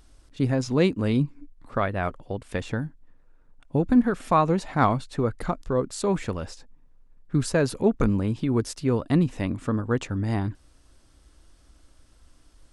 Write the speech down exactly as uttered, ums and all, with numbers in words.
She has lately, cried out old Fisher, opened her father's house to a cutthroat socialist, who says openly he would steal anything from a richer man.